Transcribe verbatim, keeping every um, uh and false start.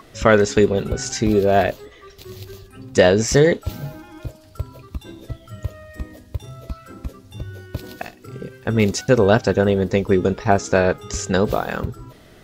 farthest we went was to that desert. I mean, to the left, I don't even think we went past that snow biome.